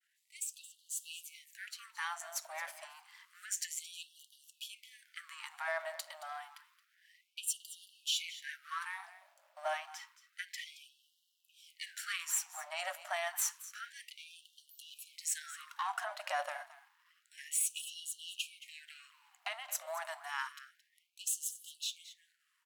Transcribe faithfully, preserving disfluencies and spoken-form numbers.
This building is thirteen thousand square feet and was designed with people and the environment in mind. It's a building shaped by water, light, and time. A place where native plants, public aid, and thoughtful design all come together. Yes, it is natural beauty, and it's more than that. This is fiction.